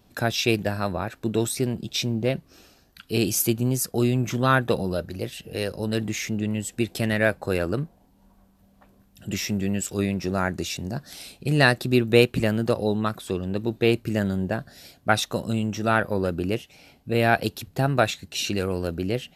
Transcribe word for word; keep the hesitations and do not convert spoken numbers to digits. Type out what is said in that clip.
birkaç şey daha var. Bu dosyanın içinde e, istediğiniz oyuncular da olabilir. E, onları düşündüğünüz bir kenara koyalım. Düşündüğünüz oyuncular dışında illaki bir B planı da olmak zorunda. Bu B planında başka oyuncular olabilir veya ekipten başka kişiler olabilir.